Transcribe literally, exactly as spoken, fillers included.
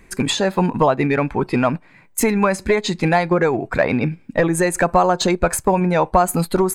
šefom Vladimirom Putinom. Cilj mu je spriječiti najgore u Ukrajini. Elizejska palača ipak spominje opasnost Rusije